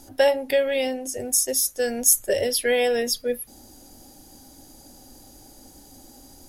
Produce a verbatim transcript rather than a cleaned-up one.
Ben-Gurion's insistence that Israel is with